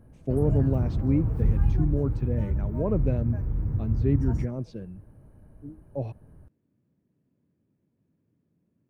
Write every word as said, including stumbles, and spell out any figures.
four of them last week. They had two more today. Now, one of them on Xavier Johnson. Oh,